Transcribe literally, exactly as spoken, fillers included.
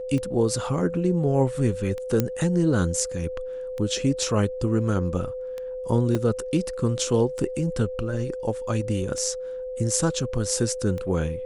It was hardly more vivid than any landscape which he tried to remember, only that it controlled the interplay of ideas in such a persistent way.